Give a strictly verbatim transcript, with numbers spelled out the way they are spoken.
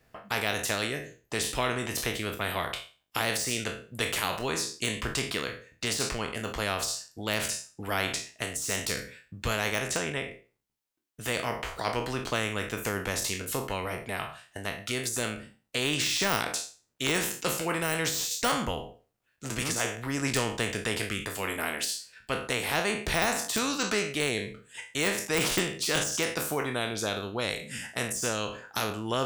I gotta tell you, there's part of me that's picking with my heart. I have seen the, the Cowboys, in particular, disappoint in the playoffs left, right, and center. But I gotta tell you, Nick, they are probably playing like the third best team in football right now. And that gives them a shot if the 49ers stumble. Because I really don't think that they can beat the 49ers. But they have a path to the big game if they can just get the 49ers out of the way. And so I would love